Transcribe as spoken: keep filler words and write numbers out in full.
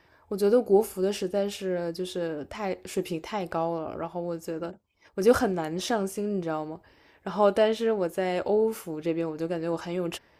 我觉得国服的实在是就是太水平太高了，然后我觉得我就很难上心，你知道吗？然后但是我在欧服这边，我就感觉我很有